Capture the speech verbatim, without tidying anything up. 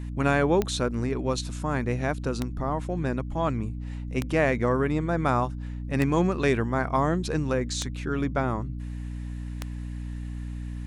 When I awoke suddenly, it was to find a half-dozen powerful men upon me, a gag already in my mouth, and a moment later my arms and legs securely bound.